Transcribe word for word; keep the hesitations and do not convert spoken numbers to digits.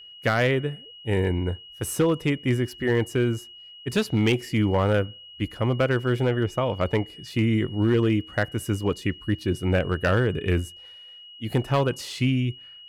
guide and facilitate these experiences, it just makes you want to become a better version of yourself. I think she really practices what she preaches in that regard. Is you can tell that she